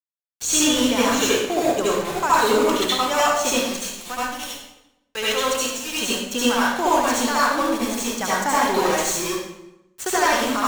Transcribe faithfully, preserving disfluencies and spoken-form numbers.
悉尼两水库有化学物质超标，限制紧急关闭。北周紧急预警，今晚破坏性大风天气将再度来袭。次贷银行